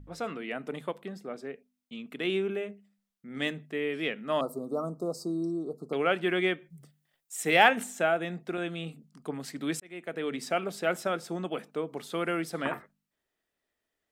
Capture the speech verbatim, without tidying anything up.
pasando. Y Anthony Hopkins lo hace increíblemente bien. No, definitivamente así espectacular. Yo creo que se alza dentro de mi, como si tuviese que categorizarlo, se alza al segundo puesto por sobre Riz Ahmed.